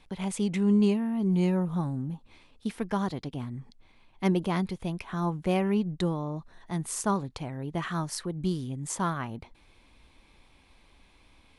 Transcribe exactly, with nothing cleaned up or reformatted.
But as he drew nearer and nearer home, he forgot it again, and began to think how very dull and solitary the house would be inside.